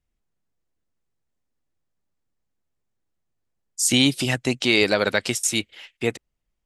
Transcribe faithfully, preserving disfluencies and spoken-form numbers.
Sí, fíjate que la verdad que sí. Fíjate